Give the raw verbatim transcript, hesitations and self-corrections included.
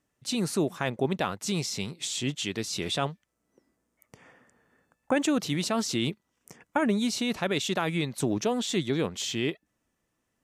尽速和国民党进行实质的协商。关注体育消息，二零一七台北市大运组装式游泳池